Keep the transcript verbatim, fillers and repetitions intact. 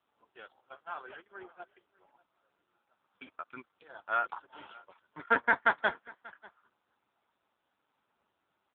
Yes. Natalie, are you ready with that piece? Nothing. Yeah. Uh,